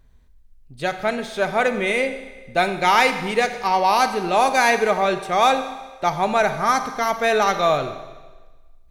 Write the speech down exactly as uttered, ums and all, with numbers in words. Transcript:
जखन शहरमे दंगाइ भीड़क आवाज लग आबि रहल छल तऽ हमर हाथ काँपय लागल।